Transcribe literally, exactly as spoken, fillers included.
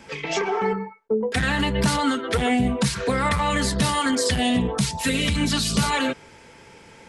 Panic on the brain, we're all just gone insane. Things are starting.